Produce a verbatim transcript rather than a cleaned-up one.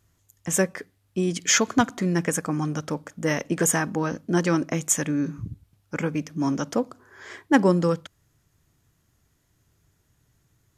Ezek így soknak tűnnek ezek a mondatok, de igazából nagyon egyszerű, rövid mondatok. Ne gondolt